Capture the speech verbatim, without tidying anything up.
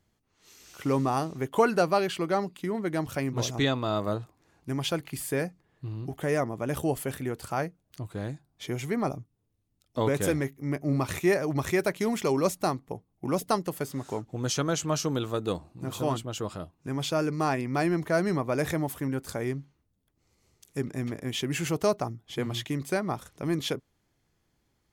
כלומר, וכל דבר יש לו גם קיום וגם חיים בעולם. משפיע מה אבל? למשל כיסא, mm-hmm. הוא קיים, אבל איך הוא הופך להיות חי? אוקיי. Okay. שיושבים עליו. Okay. בעצם הוא מחיה, הוא מחיה את הקיום שלו, הוא לא סתם פה. הוא לא סתם תופס מקום. הוא משמש משהו מלבדו. הוא נכון. משמש משהו אחר. למשל מים, מים הם קיימים, אבל איך הם הופכים להיות חיים? הם, הם, הם, שמישהו שותה אותם, שהם mm-hmm. משקיעים צמח. אתה מבין? ש...